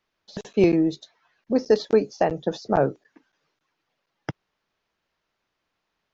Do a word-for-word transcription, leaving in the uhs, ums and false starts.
Suffused with the sweet scent of smoke.